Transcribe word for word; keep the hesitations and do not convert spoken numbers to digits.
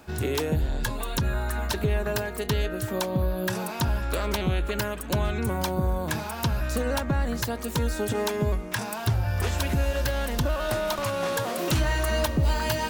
Yeah, together like the day before. Got me waking up one more, till our bodies start to feel so sore. Wish we could've done it more. Yeah, why I